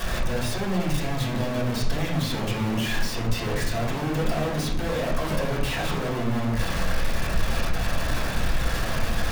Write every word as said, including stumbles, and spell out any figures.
There are so many things you don't understand, Sir George, said T X tardily, but I despair of ever cataloging them.